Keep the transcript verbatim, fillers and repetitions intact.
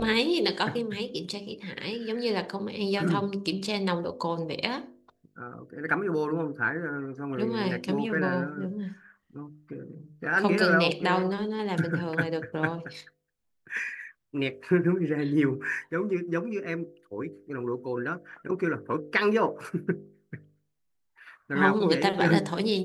Máy thì nó có cái máy kiểm tra khí thải giống như là công an giao thông kiểm tra nồng độ cồn vậy á. À, okay. Nó cắm vô bô đúng không, thải xong rồi đúng rồi, cắm vô bô, là nó... đúng rồi. Okay. Không cần nẹt đâu, nó nó làm bình thường là được rồi. Nẹt nó mới ra nhiều, giống như giống như em thổi cái nồng độ cồn đó, nó kêu là thổi căng vô. Không, người ta bảo là thổi gì